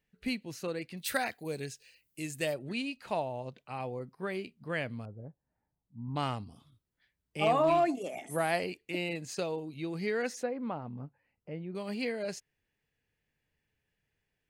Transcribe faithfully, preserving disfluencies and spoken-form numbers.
people so they can track with us is that we called our great grandmother Mama. And oh, we, yes. Right. And so you'll hear us say Mama, and you're going to hear us